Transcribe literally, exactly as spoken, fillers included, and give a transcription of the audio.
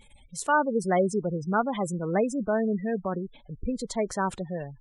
His father was lazy, but his mother hasn't a lazy bone in her body, and Peter takes after her.